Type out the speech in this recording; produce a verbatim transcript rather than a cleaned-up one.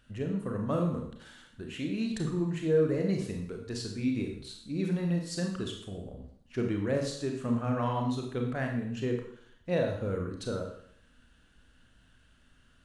Joan for a moment that she to whom she owed anything but disobedience, even in its simplest form, should be wrested from her arms of companionship ere her return.